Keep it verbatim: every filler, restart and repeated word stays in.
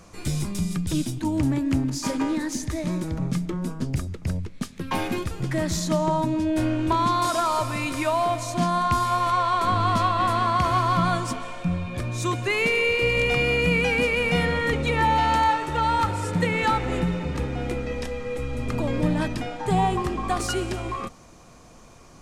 Y tú me enseñaste que son maravillosas. Sutil llegaste a mí como la tentación